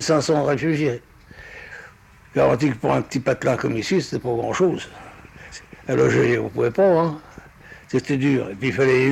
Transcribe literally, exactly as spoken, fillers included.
cinq cents réfugiés. Garanti que pour un petit patelin comme ici, c'était pas grand-chose. À loger, on ne pouvait pas, hein. C'était dur. Et puis il fallait